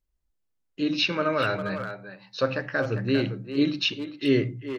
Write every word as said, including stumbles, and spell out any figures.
Ele tinha uma namorada, né? Só que a casa dele, ele tinha.